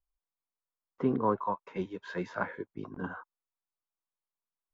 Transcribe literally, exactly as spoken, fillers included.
啲愛國企業死哂去邊呀